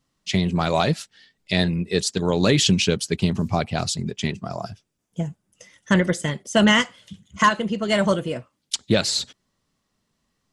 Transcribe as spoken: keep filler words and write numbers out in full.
changed my life. And it's the relationships that came from podcasting that changed my life. Yeah, one hundred percent. So Matt, how can people get a hold of you? Yes.